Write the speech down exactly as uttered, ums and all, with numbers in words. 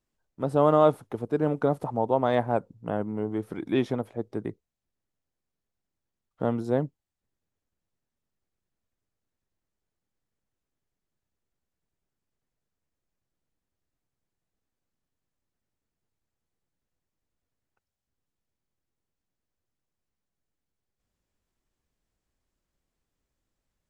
مثلا وانا واقف في الكافيتيريا ممكن افتح موضوع مع اي حد، ما ما بيفرقليش انا في الحتة دي. فاهم ازاي؟